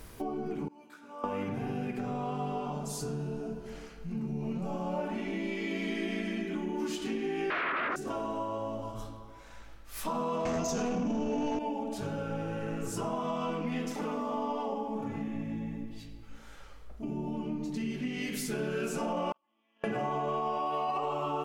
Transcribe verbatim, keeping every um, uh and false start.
Du kleine Gasse, Nulari, du stehst doch. Vater, Mutter, sang mir traurig, und die Liebste sang.